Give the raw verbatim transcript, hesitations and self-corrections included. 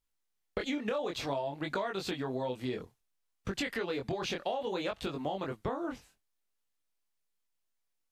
But you know it's wrong regardless of your worldview, particularly abortion all the way up to the moment of birth.